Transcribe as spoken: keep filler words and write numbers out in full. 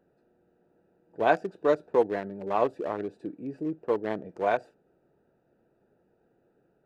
Glass Express programming allows the artist to easily program a glass